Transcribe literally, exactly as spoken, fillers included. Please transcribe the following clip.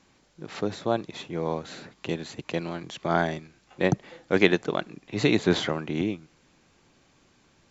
the first one is yours okay the second one is mine then okay the third one he say it's a surrounding